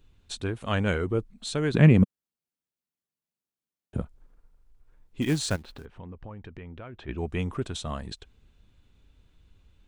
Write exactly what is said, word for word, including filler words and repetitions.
Stiff, I know, but so is any man. He is sensitive on the point of being doubted or being criticized.